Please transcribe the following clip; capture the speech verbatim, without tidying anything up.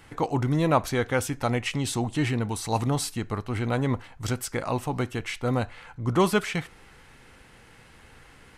jako odměna při jakési taneční soutěži nebo slavnosti, protože na něm v řecké alfabetě čteme, kdo ze všech